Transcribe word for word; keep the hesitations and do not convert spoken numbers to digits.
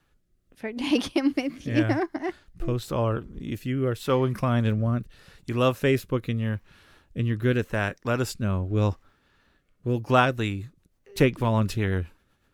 for taking with you. Yeah. Post all, if you are so inclined and want, you love Facebook and you're and you're good at that, let us know. We'll we'll gladly take volunteer.